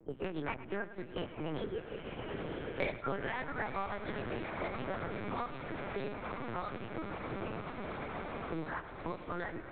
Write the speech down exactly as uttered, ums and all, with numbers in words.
e che di maggior successo nei media. Percorrendo la nuova televisione con un modo di una popolarità